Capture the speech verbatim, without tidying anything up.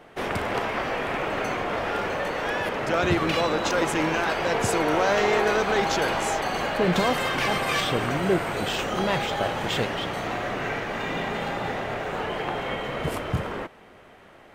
Don't even bother chasing that. That's away into the bleachers. Flintoff absolutely smashed that for six.